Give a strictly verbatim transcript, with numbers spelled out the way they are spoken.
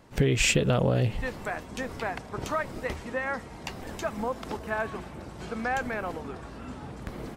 Pretty shit that way. Dispatch, dispatch. For Christ's sake, you there? We've got multiple casualties. There's a madman on the loose.